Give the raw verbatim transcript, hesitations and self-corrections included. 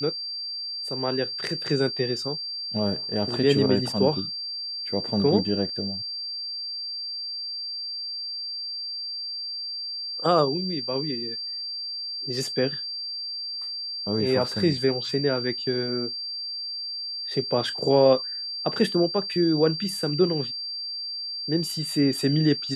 note. Ça m'a l'air très très intéressant. Ouais, et J'ai après, bien tu vas aimé y prendre goût. l'histoire. Tu vas prendre goût Comment? directement. Ah oui, oui, bah oui, euh, j'espère. Ah oui, Et après, forcément. je vais enchaîner avec, euh, je sais pas, je crois. Après, je te mens pas que One Piece, ça me donne envie. Même si c'est c'est mille épisodes.